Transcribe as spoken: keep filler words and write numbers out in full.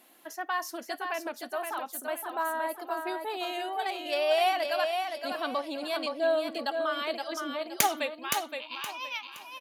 ใช่ป่ะชุดก็จะเป็นแบบชุดเจ้าสาวแบบสบายๆกระเป๋าฟิวๆอะไรอย่างเงี้ยแล้วก็แบบมีความโบฮีเมียนนิดนึงติดดอกไม้แต่อุ้ยฉันเพอร์เฟคมาก